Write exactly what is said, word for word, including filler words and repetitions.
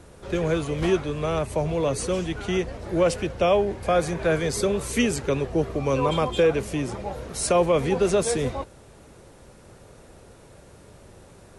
Tem um resumido na formulação de que o hospital faz intervenção física no corpo humano, na matéria física. Salva vidas assim.